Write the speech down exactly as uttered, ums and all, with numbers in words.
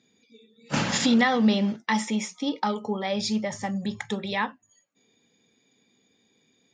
Finalment assistí al Col·legi de Sant Victorià.